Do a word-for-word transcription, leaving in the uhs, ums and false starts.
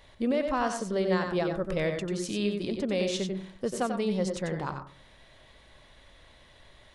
You may possibly not be unprepared to receive the intimation that something has turned up.